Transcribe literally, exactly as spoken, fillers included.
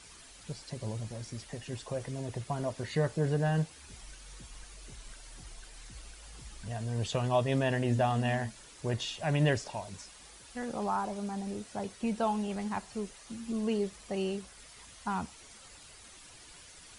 Just take a look at this, these pictures quick, and then we can find out for sure if there's a den. Yeah, and then they're showing all the amenities down there, which, I mean, there's tons. There's a lot of amenities. Like, you don't even have to leave the um,